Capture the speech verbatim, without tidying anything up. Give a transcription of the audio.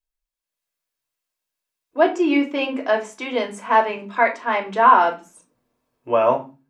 What do you think of students having part time jobs? Well,